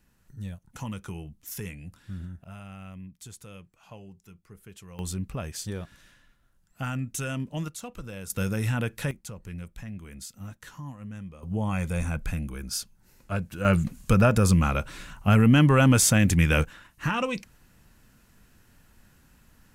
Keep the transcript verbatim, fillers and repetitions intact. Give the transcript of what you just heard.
yeah. conical thing mm-hmm. um, just to hold the profiteroles in place. Yeah. And um, on the top of theirs, though, they had a cake topping of penguins. And I can't remember why they had penguins. I, I, but that doesn't matter. I remember Emma saying to me, though, how do we